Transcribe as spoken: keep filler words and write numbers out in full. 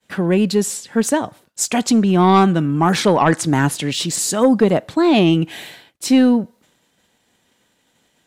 courageous herself, stretching beyond the martial arts masters she's so good at playing to